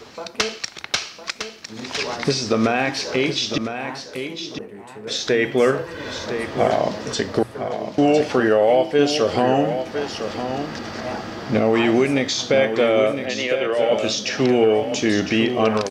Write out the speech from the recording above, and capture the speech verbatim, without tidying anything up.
This is the Max H D, the Max H D stapler. Uh, it's a tool for your office or home. No, you wouldn't expect uh, any other office tool to be unreliable.